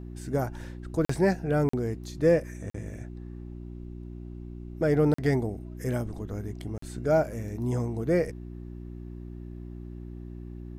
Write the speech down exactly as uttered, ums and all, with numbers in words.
ですが、ここですね、ラングエッジで、えーまあ、いろんな言語を選ぶことができますが、えー、日本語で